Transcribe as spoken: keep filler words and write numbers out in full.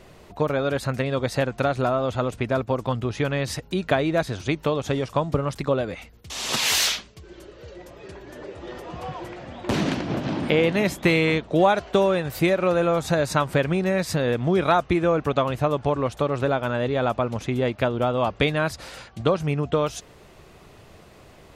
Corredores han tenido que ser trasladados al hospital por contusiones y caídas, eso sí, todos ellos con pronóstico leve. En este cuarto encierro de los eh, Sanfermines, eh, muy rápido, el protagonizado por los toros de la ganadería La Palmosilla y que ha durado apenas dos minutos